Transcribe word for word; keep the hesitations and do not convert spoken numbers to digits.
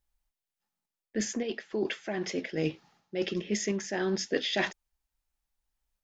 The snake fought frantically, making hissing sounds that shattered